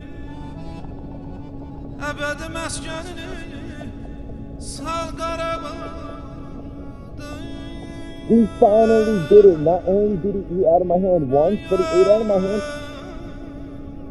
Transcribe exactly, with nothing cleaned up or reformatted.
Əbədi məskənini sal Qarabağda. We finally did it. Not only did we eat out of my hand once, but it ate out of my hand